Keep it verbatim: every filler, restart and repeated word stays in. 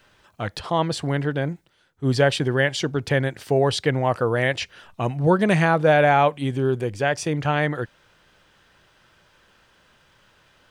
uh, Thomas Winterton, who's actually the ranch superintendent for Skinwalker Ranch. Um, we're going to have that out either the exact same time or